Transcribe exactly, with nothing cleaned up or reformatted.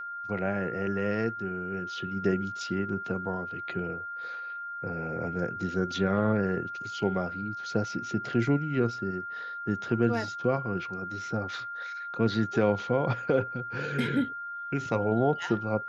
Voilà, elle aide, heu, elle se lie d'amitié notamment avec, heu heu, ave des Indiens, elle trouve son mari, tout ça. C'est c'est très joli, hein, c'est des très belles Ouais. histoires, heu, je regardais ça quand j'étais enfant. Et ça remonte, ça me rapp